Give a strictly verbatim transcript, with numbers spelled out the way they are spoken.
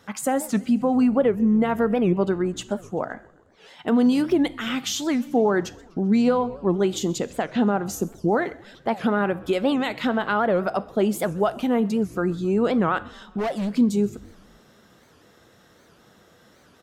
access to people we would have never been able to reach before. And when you can actually forge real relationships that come out of support, that come out of giving, that come out of a place of what can I do for you and not what you can do for